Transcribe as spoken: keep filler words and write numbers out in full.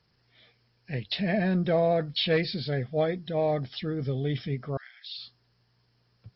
A tan dog chases a white dog through the leafy grass.